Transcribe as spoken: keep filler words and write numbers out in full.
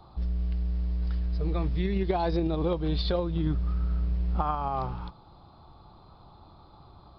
So I'm going to view you guys in a little bit, show you uh,